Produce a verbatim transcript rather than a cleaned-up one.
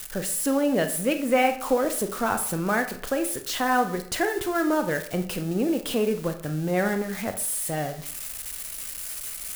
Pursuing a zigzag course across the marketplace, the child returned to her mother and communicated what the mariner had said.